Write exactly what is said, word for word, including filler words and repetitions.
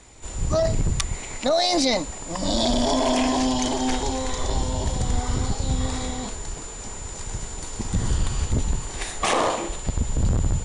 Look, no engine.